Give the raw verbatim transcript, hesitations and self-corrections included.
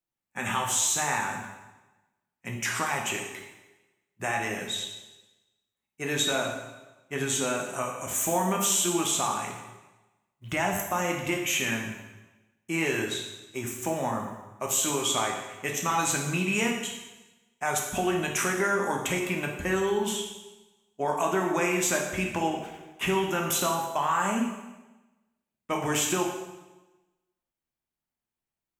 and how sad and tragic that is. It is a, it is a, a, a form of suicide. Death by addiction is a form of suicide. It's not as immediate as pulling the trigger or taking the pills or other ways that people kill themselves by, but we're still